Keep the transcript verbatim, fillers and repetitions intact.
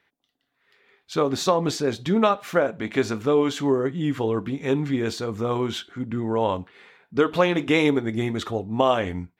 So the psalmist says, do not fret because of those who are evil or be envious of those who do wrong. They're playing a game, and the game is called mine.